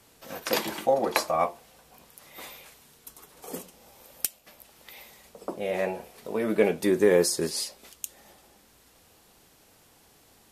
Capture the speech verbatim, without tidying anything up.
and take your forward stop. And the way we're going to do this is